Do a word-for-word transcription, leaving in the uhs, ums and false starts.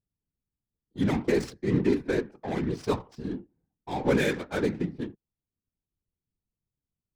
Il encaisse une défaite en huit sorties en relève avec l'équipe.